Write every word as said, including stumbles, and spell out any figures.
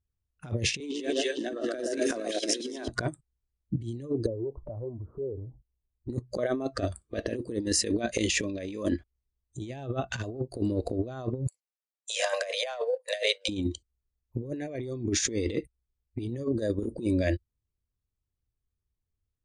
Abashaija n'abakazi abahikize emyaka baine obugabe bw'okutaaha omu bushwere n'okukora amaka batarikuremesibwa enshonga yoona, yaaba ahabw'obukomooko bwabo, ihanga ryabo nari ediini. Boona bari omu bushwere baine obugabe burikwingana.